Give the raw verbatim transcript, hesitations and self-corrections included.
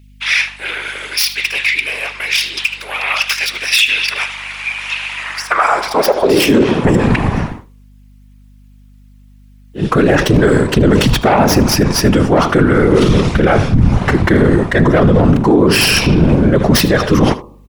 euh, spectaculaire, magique, noire, très audacieuse. Voilà. Ça m'a trouvé ça prodigieux. Mais une colère qui ne, qui ne me quitte pas, c'est, c'est, c'est de voir que le, que la, que, que, qu'un gouvernement de gauche le considère toujours